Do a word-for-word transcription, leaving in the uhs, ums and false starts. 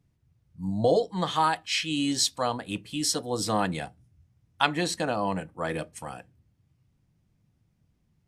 Molten hot cheese from a piece of lasagna. I'm just going to own it right up front.